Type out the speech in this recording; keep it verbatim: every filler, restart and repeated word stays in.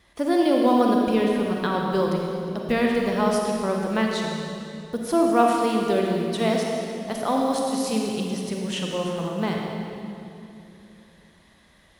Suddenly a woman appeared from an outbuilding, apparently the housekeeper of the mansion, but so roughly and dirtily dressed as almost to seem indistinguishable from a man.